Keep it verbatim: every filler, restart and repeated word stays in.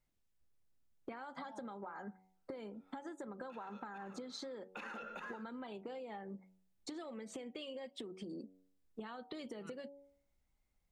然后他怎么玩？对，他是怎么个玩法呢？就是我们每个人，就是我们先定一个主题，然后对着这个